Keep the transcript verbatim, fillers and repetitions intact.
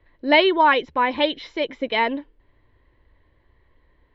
Lay white by H six again.